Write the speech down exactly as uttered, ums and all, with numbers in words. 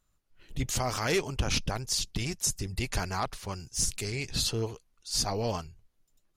Die Pfarrei unterstand stets dem Dekanat von Scey-sur-Saône.